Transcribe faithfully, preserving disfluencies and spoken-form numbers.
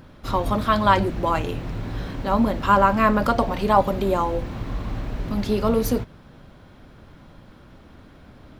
เขาค่อนข้างลาหยุดบ่อยแล้วเหมือนภาระงานมันก็ตกมาที่เราคนเดียวบางทีก็รู้สึก